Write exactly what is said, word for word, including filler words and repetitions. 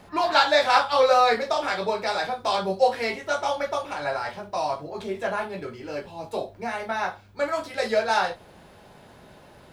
รวบรัดเลยครับเอาเลยไม่ต้องผ่านกระบวนการหลายขั้นตอนผมโอเคที่จะต้องไม่ต้องผ่านหลายๆขั้นตอนผมโอเคที่จะได้เงินเดี๋ยวนี้เลยพอจบง่ายมากไม่ต้องคิดอะไรเยอะเลย